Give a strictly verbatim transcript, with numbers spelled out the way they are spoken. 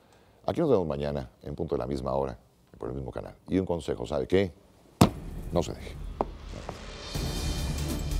Aquí nos vemos mañana, en punto de la misma hora, por el mismo canal. Y un consejo, ¿sabe qué? No se deje.